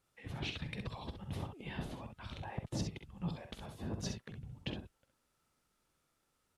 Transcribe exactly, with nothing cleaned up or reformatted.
Elferstrecke braucht man von Erfurt nach Leipzig nur noch etwa vierzig Minuten.